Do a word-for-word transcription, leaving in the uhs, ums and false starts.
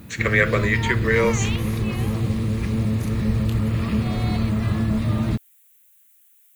It's coming up on the YouTube Reels.